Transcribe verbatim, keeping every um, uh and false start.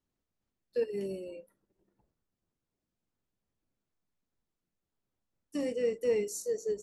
对对对对，是是